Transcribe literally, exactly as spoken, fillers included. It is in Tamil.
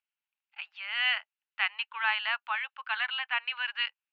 ஐயே, தண்ணி குழாயில பழுப்பு கலர்ல தண்ணி வருது.